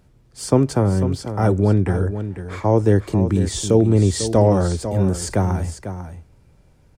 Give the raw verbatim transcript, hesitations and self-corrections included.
Sometimes, Sometimes I, wonder I wonder how there can how be there can so, be many so many stars in the sky. In the sky.